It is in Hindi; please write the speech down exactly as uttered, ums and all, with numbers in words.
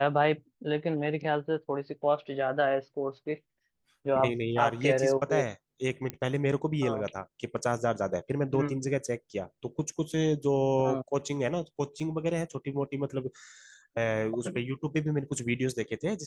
है भाई, लेकिन मेरे ख्याल से थोड़ी सी कॉस्ट ज्यादा है इस कोर्स की, जो नहीं आप नहीं यार, आप ये कह रहे चीज हो पता कि। है, एक मिनट पहले मेरे को भी ये लगा हाँ। था कि पचास हजार ज्यादा है, फिर मैं दो हम्म। तीन जगह चेक किया तो कुछ कुछ जो हाँ। कोचिंग है ना, कोचिंग वगैरह है छोटी मोटी, मतलब अ, उस पे यूट्यूब पे भी मैंने कुछ वीडियोस देखे थे